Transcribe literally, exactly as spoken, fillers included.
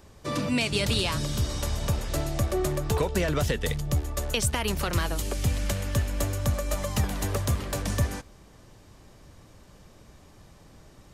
Mediodía. COPE Albacete. Estar informado.